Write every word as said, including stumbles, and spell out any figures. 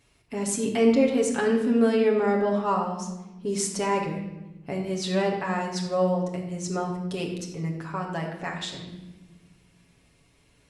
As he entered his unfamiliar marble halls, he staggered, and his red eyes rolled and his mouth gaped in a cod-like fashion.